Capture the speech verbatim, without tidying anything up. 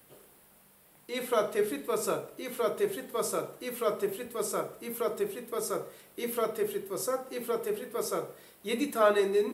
İfrat, tefrit, vasat, ifrat, tefrit, vasat, ifrat, tefrit, vasat, ifrat, tefrit, vasat, ifrat, tefrit, vasat, ifrat, tefrit, vasat. Yedi tanenin